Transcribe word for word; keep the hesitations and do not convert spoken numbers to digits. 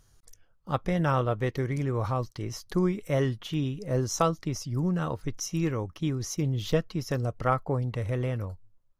Apenaŭ la veturilo haltis, tuj el ĝi elsaltis juna oficiro, kiu sin ĵetis en la brakojn de Heleno.